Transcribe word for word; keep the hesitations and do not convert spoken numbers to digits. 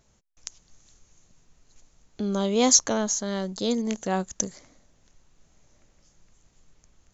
навеска на самодельный трактор